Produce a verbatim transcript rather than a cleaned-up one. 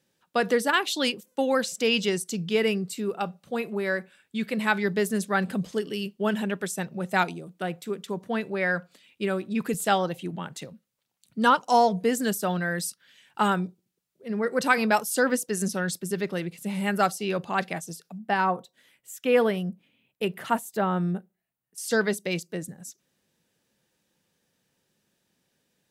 But there's actually four stages to getting to a point where you can have your business run completely one hundred percent without you, like to, to a point where, you know, you could sell it if you want to. Not all business owners, um, and we're, we're talking about service business owners specifically, because the Hands Off C E O podcast is about scaling a custom service-based business.